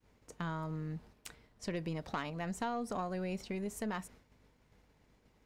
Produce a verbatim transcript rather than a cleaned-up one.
um, sort of been applying themselves all the way through the semester.